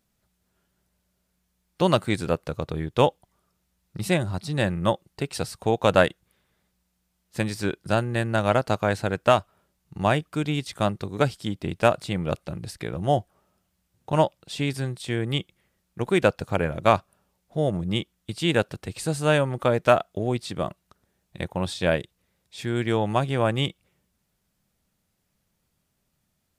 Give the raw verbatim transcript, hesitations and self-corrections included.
どんなクイズだったかというと、にせんはちねんのテキサス工科大、先日残念ながら他界されたマイク・リーチ監督が率いていたチームだったんですけれども、このシーズン中にろくいだった彼らがホームにいちいだったテキサス大を迎えた大一番、この試合終了間際に